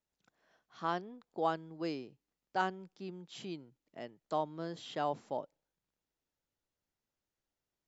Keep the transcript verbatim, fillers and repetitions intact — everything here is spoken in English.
Han Guangwei Tan Kim Ching and Thomas Shelford